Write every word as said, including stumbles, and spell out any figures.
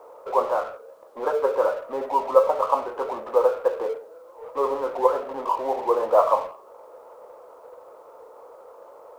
kontaan ñu respecté la mais góor bu la fas a xam te tekkul du la respecté loolu bu ñu ko waxee bu ñu ko waxul wala ngaa xam